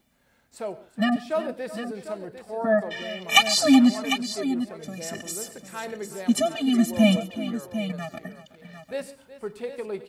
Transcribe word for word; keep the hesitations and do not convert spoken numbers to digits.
So to show that this isn't some rhetorical game, actually, I wanted to give you some examples. This is the kind of example he told me he was paying. He was paying another. This particularly